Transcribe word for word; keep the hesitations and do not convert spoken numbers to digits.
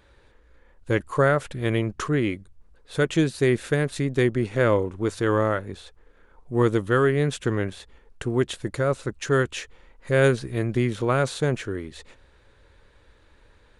that craft and intrigue, such as they fancied they beheld with their eyes, were the very instruments to which the Catholic Church has in these last centuries